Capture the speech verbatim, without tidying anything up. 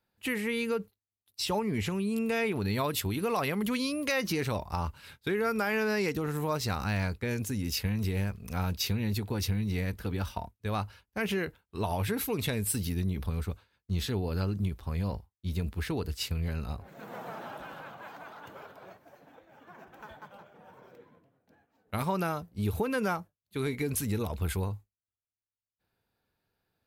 这是一个小女生应该有的要求，一个老爷们就应该接受啊。所以说男人呢，也就是说想，哎呀，跟自己情人节啊，情人去过情人节特别好，对吧？但是老是奉劝自己的女朋友说，你是我的女朋友，已经不是我的情人了。然后呢，已婚的呢，就会跟自己的老婆说，